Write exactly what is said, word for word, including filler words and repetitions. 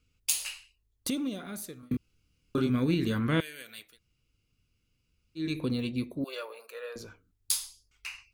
Timu ya Arsenal goli mawili ambayo yanaipeleka ili kwenye ligi kuu ya Uingereza.